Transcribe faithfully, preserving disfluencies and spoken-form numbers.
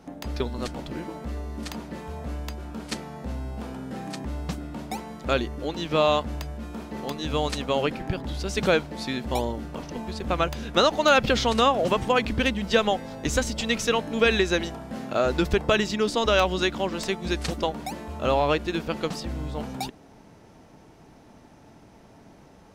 Et on en apprend tous les jours. Allez, on y va. On y va, on y va, on récupère tout ça, c'est quand même, enfin, je trouve que c'est pas mal. Maintenant qu'on a la pioche en or, on va pouvoir récupérer du diamant. Et ça c'est une excellente nouvelle les amis. euh, Ne faites pas les innocents derrière vos écrans, je sais que vous êtes contents. Alors arrêtez de faire comme si vous vous en foutiez.